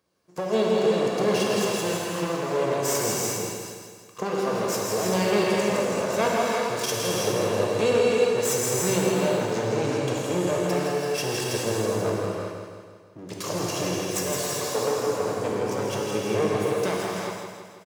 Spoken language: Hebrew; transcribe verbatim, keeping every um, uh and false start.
דברים תראו שנפסים כל הדברים העשיים. כל אחד מהספר המערכת, כל אחד מחשבים על הרבים וסיפורים על הרבים תוכנים בעתיד שנכתבו לעולם. בתחום של מצרך חורק ובמיוחד של גיליון מפותח